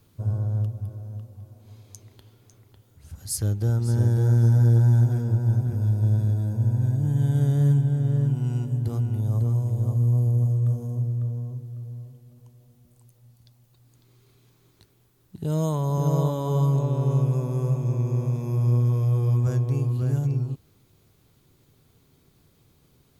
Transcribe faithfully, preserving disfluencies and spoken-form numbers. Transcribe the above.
فسد من دنیا یا ودی